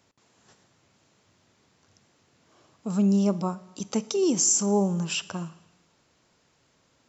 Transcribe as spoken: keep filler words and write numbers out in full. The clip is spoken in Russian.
в небо и такие солнышко